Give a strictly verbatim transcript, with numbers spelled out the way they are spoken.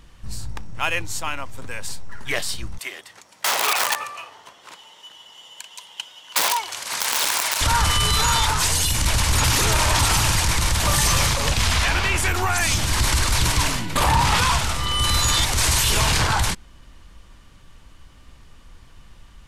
I didn't sign up for this. Yes, you did. Enemies in range!